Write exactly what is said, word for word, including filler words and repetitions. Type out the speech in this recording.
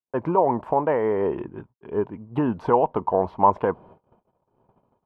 ett långt från det ett Guds återkomst man ska